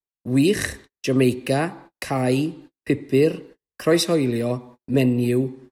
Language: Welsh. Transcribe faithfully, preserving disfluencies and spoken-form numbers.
wych, Jamaica, cai, pupur, croeshoelio, menyw,